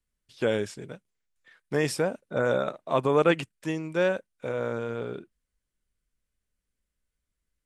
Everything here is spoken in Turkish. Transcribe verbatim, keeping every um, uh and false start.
hikayesiyle. Neyse, e, adalara gittiğinde e,